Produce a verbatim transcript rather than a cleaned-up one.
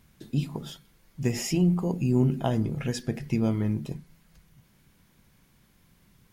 hijos, de cinco y un año respectivamente.